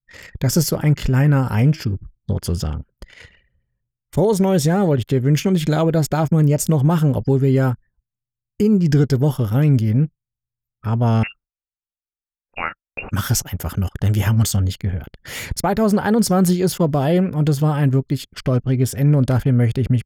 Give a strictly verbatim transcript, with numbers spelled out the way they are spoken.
Das ist so ein kleiner Einschub sozusagen. Frohes neues Jahr wollte ich dir wünschen und ich glaube, das darf man jetzt noch machen, obwohl wir ja in die dritte Woche reingehen. Aber mach es einfach noch, denn wir haben uns noch nicht gehört. zwanzig einundzwanzig ist vorbei und es war ein wirklich stolpriges Ende und dafür möchte ich mich